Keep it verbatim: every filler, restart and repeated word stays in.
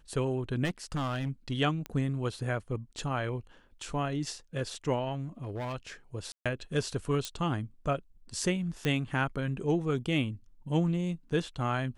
So the next time the young queen was to have a child, twice as strong a watch was set as the first time. But the same thing happened over again, only this time